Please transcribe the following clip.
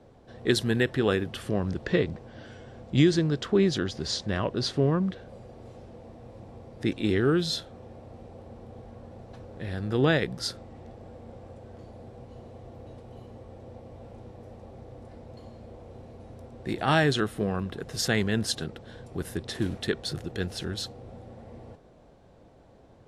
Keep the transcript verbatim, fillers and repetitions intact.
is manipulated to form the pig. Using the tweezers, the snout is formed, the ears, and the legs. The eyes are formed at the same instant with the two tips of the pincers.